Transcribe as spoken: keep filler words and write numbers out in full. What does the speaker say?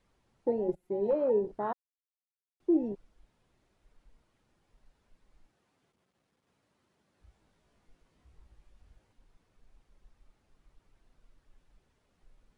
Conhecer, tá? Sim.